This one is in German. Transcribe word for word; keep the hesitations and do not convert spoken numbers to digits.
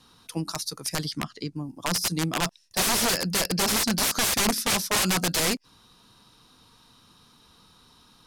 Atomkraft so gefährlich macht, eben rauszunehmen. Aber das ist, das ist eine Diskussion for, for another day.